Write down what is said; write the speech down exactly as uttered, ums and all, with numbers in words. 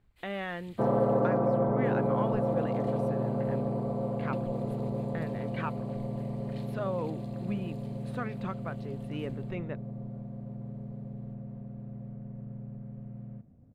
And I was real, I'm always really interested in, in capitalism and, and capital. So we started to talk about Jay-Z, and the thing that